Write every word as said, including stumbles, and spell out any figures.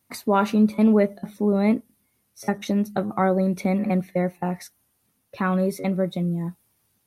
Washington with affluent sections of Arlington and Fairfax counties in Virginia.